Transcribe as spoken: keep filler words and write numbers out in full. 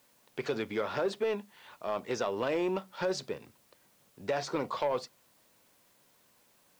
Because if your husband um, is a lame husband, that's going to cause